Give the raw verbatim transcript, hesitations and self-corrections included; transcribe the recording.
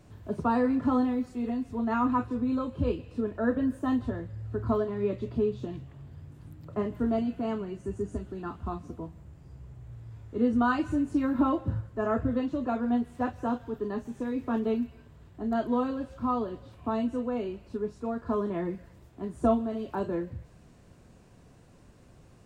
Aspiring culinary students will now have to relocate to an urban center for culinary education, and for many families, this is simply not possible. It is my sincere hope that our provincial government steps up with the necessary funding and that Loyalist College finds a way to restore culinary and so many other